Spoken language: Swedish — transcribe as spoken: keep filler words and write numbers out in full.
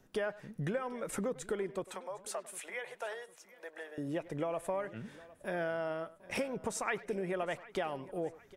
Glöm för guds skull inte att tumma upp så att fler hittar hit. Det blir vi jätteglada för. Mm. Eh, häng på sajten nu hela veckan och